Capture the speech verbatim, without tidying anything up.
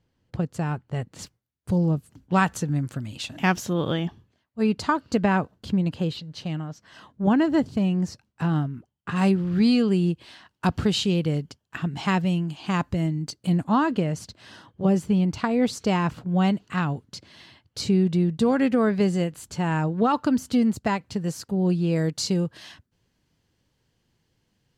puts out that's full of lots of information. Absolutely. Well, you talked about communication channels. One of the things um, I really appreciated um, having happened in August was the entire staff went out to do door-to-door visits, to welcome students back to the school year, to